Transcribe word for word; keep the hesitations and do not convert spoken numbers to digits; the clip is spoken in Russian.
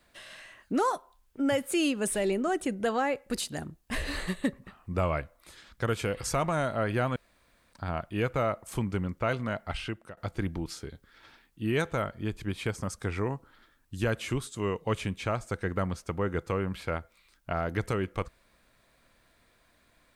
Ну, на цій веселій ноті давай почнемо. Давай. Короче, самое я... А, и это фундаментальная ошибка атрибуции. И это, я тебе честно скажу, я чувствую очень часто, когда мы с тобой готовимся а, готовить под...